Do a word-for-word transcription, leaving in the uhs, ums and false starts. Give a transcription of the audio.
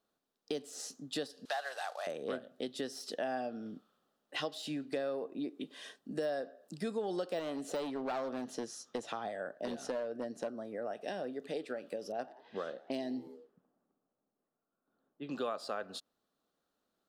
it's just better that way. Right. It, it just um, helps you go. You, the Google will look at it and say your relevance is, is higher, and yeah. so then suddenly you're like, oh, your page rank goes up. Right. And you can go outside and